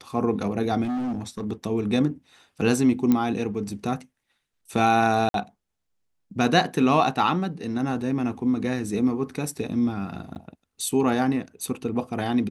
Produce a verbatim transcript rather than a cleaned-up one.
التخرج او راجع منه، المواصلات بتطول جامد، فلازم يكون معايا الايربودز بتاعتي. فبدات اللي هو اتعمد ان انا دايما اكون مجهز يا اما بودكاست يا اما صوره، يعني صوره البقره يعني